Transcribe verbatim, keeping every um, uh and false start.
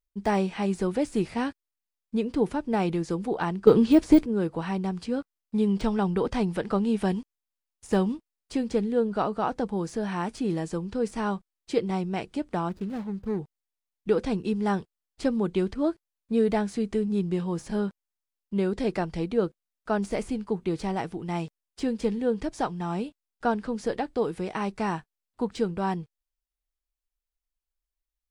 tay hay dấu vết gì khác. Những thủ pháp này đều giống vụ án cưỡng hiếp giết người của hai năm trước, nhưng trong lòng Đỗ Thành vẫn có nghi vấn. Giống, Trương Chấn Lương gõ gõ tập hồ sơ há chỉ là giống thôi sao, chuyện này mẹ kiếp đó chính là hung thủ. Đỗ Thành im lặng, châm một điếu thuốc, như đang suy tư nhìn bìa hồ sơ. Nếu thầy cảm thấy được, con sẽ xin cục điều tra lại vụ này. Trương Chấn Lương thấp giọng nói, con không sợ đắc tội với ai cả, cục trưởng Đoàn.